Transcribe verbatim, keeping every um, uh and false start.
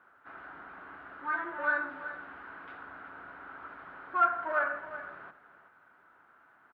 One, one, four, four.